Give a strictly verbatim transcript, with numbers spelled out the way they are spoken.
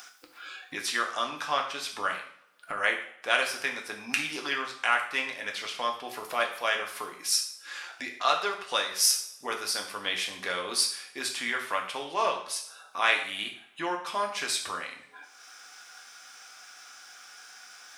It's your unconscious brain, all right? That is the thing that's immediately acting, and it's responsible for fight, flight, or freeze. The other place where this information goes is to your frontal lobes, that is your conscious brain.